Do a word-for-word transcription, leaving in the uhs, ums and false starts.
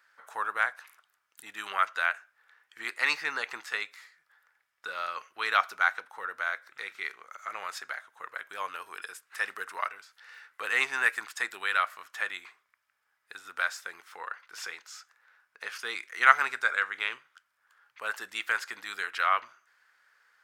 quarterback. You do want that. If you get anything that can take the weight off the backup quarterback, aka I don't want to say backup quarterback, we all know who it is, Teddy Bridgewater, but anything that can take the weight off of Teddy is the best thing for the Saints. If they, you're not going to get that every game, but if the defense can do their job,